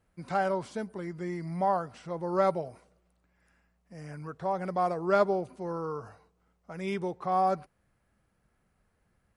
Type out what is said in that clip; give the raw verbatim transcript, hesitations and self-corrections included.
entitled simply The Marks of a Rebel. And we're talking about a rebel for an evil cause.